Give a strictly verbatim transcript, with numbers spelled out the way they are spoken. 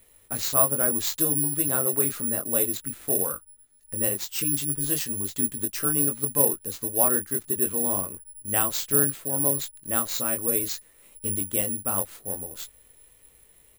I saw that I was still moving on away from that light as before, and that its changing position was due to the turning of the boat as the water drifted it along, now stern foremost, now sideways, and again bow foremost.